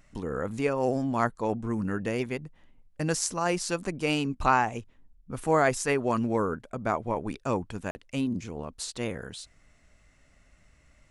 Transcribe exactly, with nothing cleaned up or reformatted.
sampler of the old Marco Brunner, David, and a slice of the game pie before I say one word about what we owe to that angel upstairs.